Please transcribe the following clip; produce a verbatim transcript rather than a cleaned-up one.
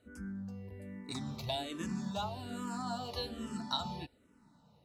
Im kleinen Laden am